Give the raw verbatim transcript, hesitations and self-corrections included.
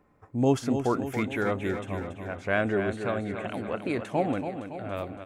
most important feature of the atonement. Pastor Andrew was telling you kind of what the atonement um,